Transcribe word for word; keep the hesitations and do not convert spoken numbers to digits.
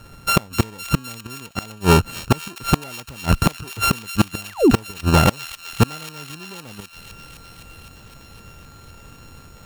ဆောင်ခဲ့တဲ့စီမံကိန်းတွေအားလုံးကိုလက်ရှိအစိုးရလက်ထက်မှာဆက်ဖို့အဆင်မပြေကြောင်းပြောခဲ့ပါတယ်။ မြန်မာနိုင်ငံရင်းနှီးမြှုပ်နှံမှု